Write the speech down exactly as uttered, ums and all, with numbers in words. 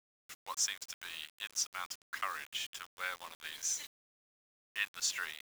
what seems to be insurmountable courage to wear one of these in the street